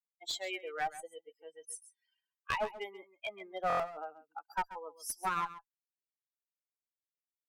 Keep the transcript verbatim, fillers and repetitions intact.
and show you the rest of it because it's. I've been in the middle of a, a couple of swap